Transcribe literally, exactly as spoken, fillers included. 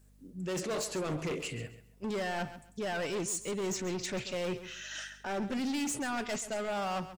there's lots to unpick here. Yeah, yeah, it is. It is really tricky, um, but at least now I guess there are